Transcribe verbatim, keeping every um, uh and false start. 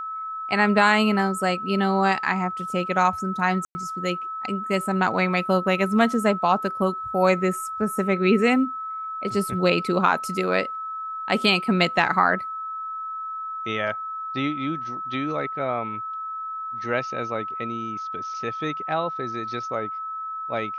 and I'm dying, and I was like, you know what? I have to take it off sometimes and just be like, I guess I'm not wearing my cloak. Like, as much as I bought the cloak for this specific reason, it's just way too hot to do it. I can't commit that hard. Yeah. Do you, you do you like um dress as like any specific elf? Is it just like like